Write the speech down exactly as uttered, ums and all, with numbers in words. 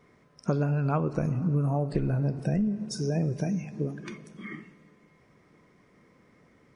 अल्लाह ने ना बताए, गुनाहों के अल्लाह ने बताए, सजाएं बताई हैं कुरान।